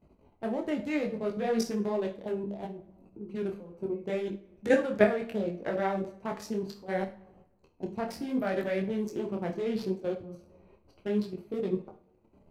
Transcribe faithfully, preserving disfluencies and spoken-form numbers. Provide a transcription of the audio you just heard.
And what they did was very symbolic and, and beautiful to me. They built a barricade around Taksim Square. And Taksim, by the way, means improvisation, so it was strangely fitting.